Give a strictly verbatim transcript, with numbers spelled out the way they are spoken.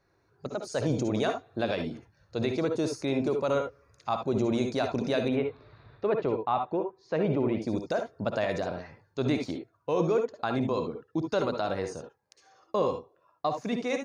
मतलब सही जोड़ियां लगाइए। तो देखिए बच्चों स्क्रीन के ऊपर आपको जोड़ियों की आकृति आ गई है। तो बच्चों आपको सही जोड़ी की उत्तर बताया जा रहा है। तो देखिए अ गट आणि ब गट उत्तर बता रहे सर। अ आफ्रिकेत